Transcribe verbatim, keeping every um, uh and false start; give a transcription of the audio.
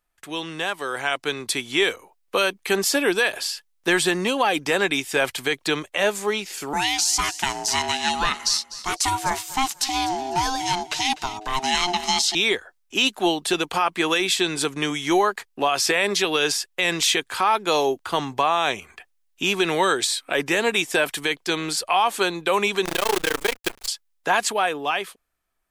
It will never happen to you. But consider this. There's a new identity theft victim every three seconds in the U S That's over fifteen million people by the end of this year, equal to the populations of New York, Los Angeles, and Chicago combined. Even worse, identity theft victims often don't even know they're victims. That's why Life